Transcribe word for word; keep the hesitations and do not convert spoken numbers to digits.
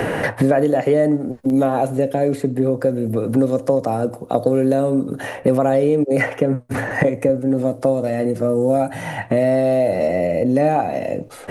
في بعض الأحيان مع أصدقائي يشبهك ب- بابن بطوطة. أق- أقول لهم إبراهيم كم- كابن بطوطة، يعني فهو آه، لا